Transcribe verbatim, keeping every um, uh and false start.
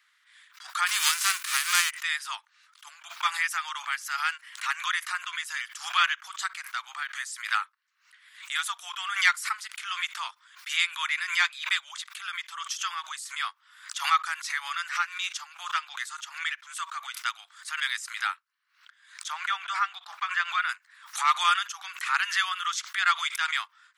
북한이 원산 달마 일대에서 동북방 해상으로 발사한 단거리 탄도미사일 두 발을 포착했다고 발표했습니다. 이어서 고도는 약 삼십 킬로미터, 비행거리는 약 이백오십 킬로미터로 추정하고 있으며 정확한 재원은 한미 정보당국에서 정밀 분석하고 있다고 설명했습니다. 정경도 한국 국방장관은 과거와는 조금 다른 재원으로 식별하고 있다며